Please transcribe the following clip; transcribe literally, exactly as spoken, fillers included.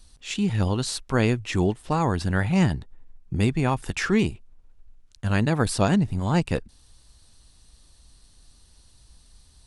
She held a spray of jeweled flowers in her hand, maybe off the tree, and I never saw anything like it.